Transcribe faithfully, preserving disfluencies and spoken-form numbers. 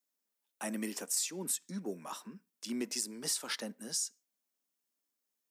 eine Meditationsübung machen, die mit diesem Missverständnis